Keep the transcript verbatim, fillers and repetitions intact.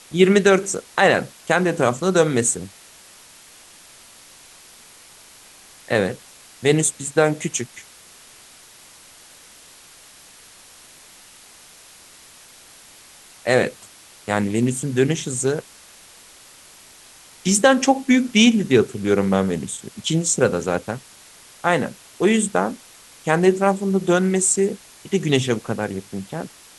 yirmi dört aynen kendi etrafında dönmesi. Evet. Venüs bizden küçük. Evet. Yani Venüs'ün dönüş hızı bizden çok büyük değildi diye hatırlıyorum ben Venüs'ü. İkinci sırada zaten. Aynen. O yüzden kendi etrafında dönmesi bir de Güneş'e bu kadar yakınken